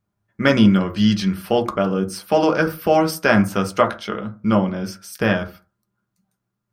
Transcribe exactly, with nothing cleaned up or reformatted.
Many Norwegian folk ballads follow a four-stanza structure known as stave.